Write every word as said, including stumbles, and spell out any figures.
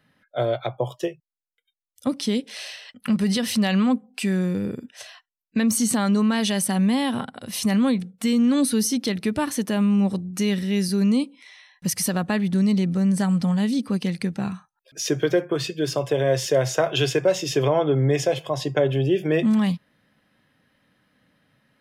euh, apporter. Ok. On peut dire finalement que, même si c'est un hommage à sa mère, finalement, il dénonce aussi quelque part cet amour déraisonné, parce que ça va pas lui donner les bonnes armes dans la vie, quoi, quelque part. C'est peut-être possible de s'intéresser à ça. Je sais pas si c'est vraiment le message principal du livre, mais... Ouais.